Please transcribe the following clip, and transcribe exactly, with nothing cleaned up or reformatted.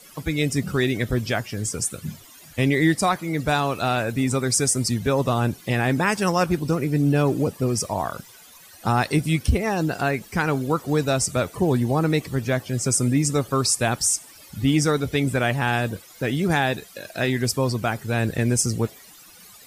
jumping into creating a projection system. And you're, you're talking about uh, these other systems you build on, and I imagine a lot of people don't even know what those are. Uh, if you can, uh, kind of work with us about, cool, you want to make a projection system. These are the first steps. These are the things that I had, that you had at your disposal back then, and this is what